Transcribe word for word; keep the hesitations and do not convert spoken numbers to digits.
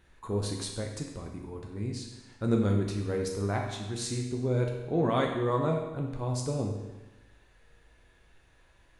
course expected by the orderlies, and the moment he raised the latch he received the word, "All right, Your Honour," and passed on.